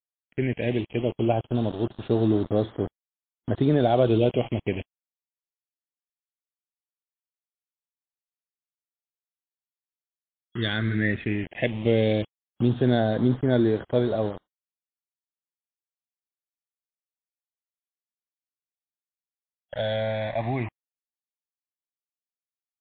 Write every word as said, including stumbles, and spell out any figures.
نتقابل كده، كل واحد فينا مضغوط في شغله ودراسته، ما تيجي نلعبها دلوقتي واحنا كده؟ يا عم ماشي. تحب مين فينا مين فينا اللي يختار الاول؟ آه ابوي.